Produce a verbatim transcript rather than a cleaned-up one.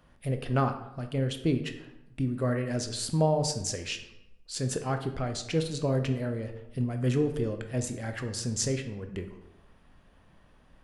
and it cannot, like inner speech, be regarded as a small sensation, since it occupies just as large an area in my visual field as the actual sensation would do.